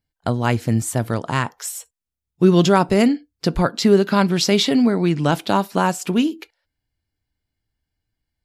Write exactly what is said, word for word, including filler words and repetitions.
A Life in Several Acts. We will drop in to part two of the conversation where we left off last week.